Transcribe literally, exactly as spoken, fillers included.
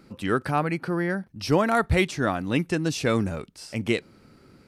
your comedy career? Join our Patreon linked in the show notes and get